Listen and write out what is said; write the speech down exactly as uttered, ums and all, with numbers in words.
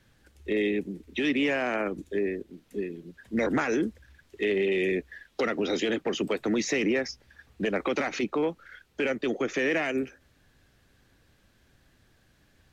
eh, yo diría, eh, eh, normal, eh, con acusaciones, por supuesto, muy serias de narcotráfico, pero ante un juez federal